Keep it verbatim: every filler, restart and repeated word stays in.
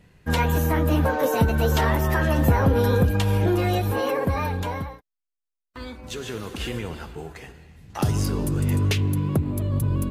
That's just something who could say that they saw us come and tell me. Do you feel that? JoJo の奇妙な冒険、アイス・オブ・ヘブン。